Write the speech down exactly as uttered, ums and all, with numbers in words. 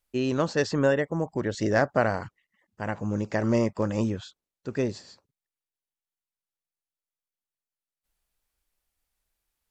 Y no sé si me daría como curiosidad para, para comunicarme con ellos. ¿Tú qué dices?